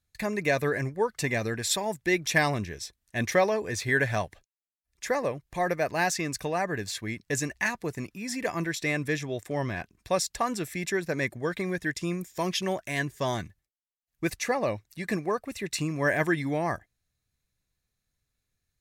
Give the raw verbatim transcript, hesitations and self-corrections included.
come together and work together to solve big challenges, and Trello is here to help. Trello, part of Atlassian's Collaborative Suite, is an app with an easy-to-understand visual format, plus tons of features that make working with your team functional and fun. With Trello, you can work with your team wherever you are.